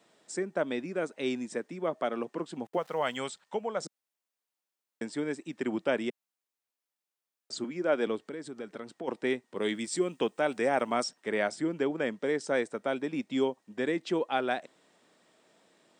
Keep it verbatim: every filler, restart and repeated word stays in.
presenta medidas e iniciativas para los próximos cuatro años, como las pensiones y tributarias, subida de los precios del transporte, prohibición total de armas, creación de una empresa estatal de litio, derecho a la